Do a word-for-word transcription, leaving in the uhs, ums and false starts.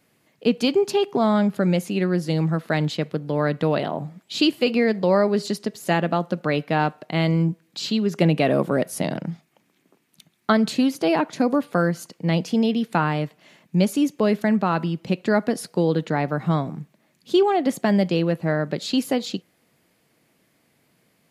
It didn't take long for Missy to resume her friendship with Laura Doyle. She figured Laura was just upset about the breakup, and she was going to get over it soon. On Tuesday, October first, nineteen eighty-five, Missy's boyfriend Bobby picked her up at school to drive her home. He wanted to spend the day with her, but she said she